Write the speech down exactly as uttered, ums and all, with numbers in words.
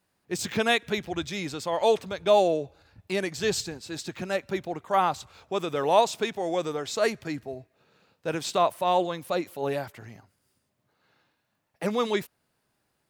It's to connect people to Jesus. Our ultimate goal in existence is to connect people to Christ, whether they're lost people or whether they're saved people that have stopped following faithfully after Him. And when we